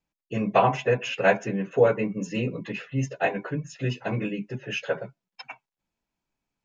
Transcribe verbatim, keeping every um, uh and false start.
In Barmstedt streift sie den vorerwähnten See und durchfließt eine künstlich angelegte Fischtreppe.